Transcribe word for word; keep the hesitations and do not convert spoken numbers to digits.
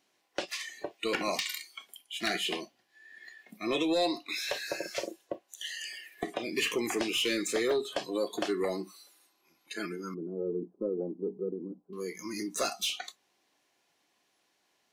Don't know. It's nice though. Another one. I think this comes from the same field, although I could be wrong. Can't remember now all these twelve ones look very much like. I mean, in fact,